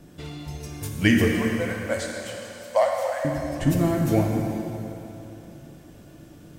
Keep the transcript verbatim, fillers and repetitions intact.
Leave a three-minute message by two nine one